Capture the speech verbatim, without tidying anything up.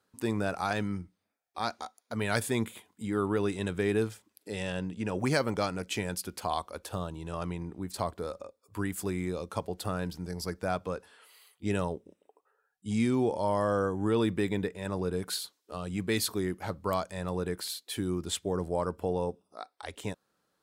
Thing that I'm, I, I mean, I think you're really innovative, and, you know, we haven't gotten a chance to talk a ton, you know, I mean, we've talked uh, briefly a couple times and things like that, but, you know, you are really big into analytics. Uh, you basically have brought analytics to the sport of water polo. I can't